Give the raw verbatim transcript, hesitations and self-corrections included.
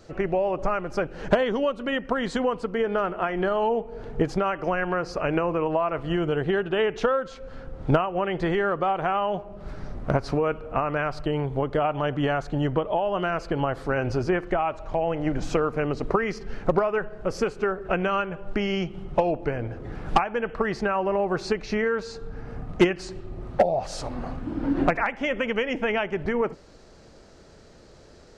People all the time and say, hey, who wants to be a priest? Who wants to be a nun? I know it's not glamorous. I know that a lot of you that are here today at church not wanting to hear about how. That's what I'm asking, what God might be asking you. But all I'm asking, my friends, is if God's calling you to serve Him as a priest, a brother, a sister, a nun, be open. I've been a priest now a little over six years. It's awesome. Like, I can't think of anything I could do with